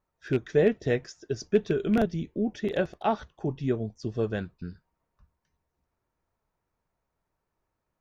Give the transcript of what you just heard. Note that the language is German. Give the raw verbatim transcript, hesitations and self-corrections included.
Für Quelltext ist bitte immer die U T F acht Kodierung zu verwenden.